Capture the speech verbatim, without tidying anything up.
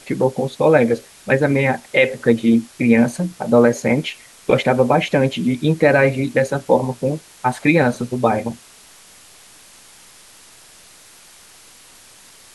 futebol com os colegas. Mas a minha época de criança, adolescente, gostava bastante de interagir dessa forma com as crianças do bairro.